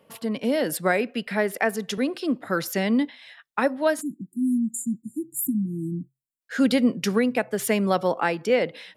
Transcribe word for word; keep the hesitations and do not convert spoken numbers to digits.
Often is, right? Because as a drinking person, I wasn't going to pick someone who didn't drink at the same level I did.